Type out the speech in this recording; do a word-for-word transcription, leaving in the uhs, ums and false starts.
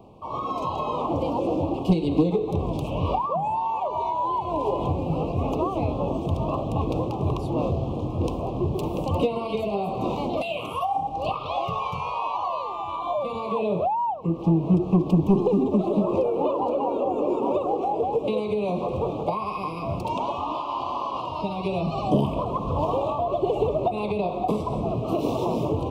Can you dig it? Can I get a meow? Can I get a Can I get a Can I get a Can I get a